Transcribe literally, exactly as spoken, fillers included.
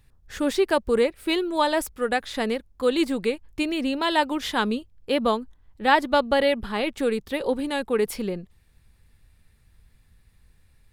শশী কাপুরের ফিল্মওয়ালাস প্রোডাকশনের কলিযুগে তিনি রীমা লাগুর স্বামী এবং রাজ বব্বরের ভাইয়ের চরিত্রে অভিনয় করেছিলেন।